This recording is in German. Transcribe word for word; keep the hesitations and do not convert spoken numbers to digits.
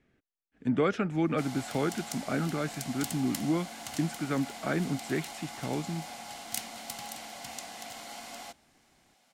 In Deutschland wurden also bis heute zum einunddreißigsten dritten null Uhr insgesamt einundsechzigtausend